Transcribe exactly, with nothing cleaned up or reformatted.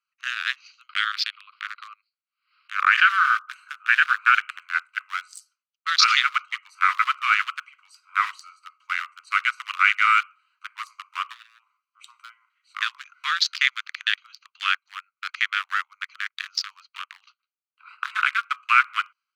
Yeah, it's embarrassing to look back on. Yeah, I never, I never had a Kinect that was uh, yeah, with people's house. I went, uh, I went to people's houses to play with it. So I guess the one I got, like, wasn't the bundle or something. So. Yeah, we, ours came with the Kinect. It was the black one that came out right when the Kinect did, so it was bundled. I, I got the black one.